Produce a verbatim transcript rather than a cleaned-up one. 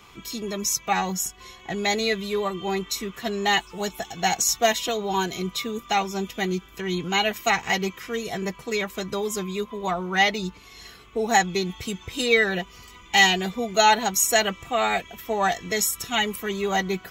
kingdom spouse, and many of you are going to connect with that special one in two thousand twenty-three. Matter of fact, I decree and declare for those of you who are ready, who have been prepared, and who God have set apart for this time for you, I decree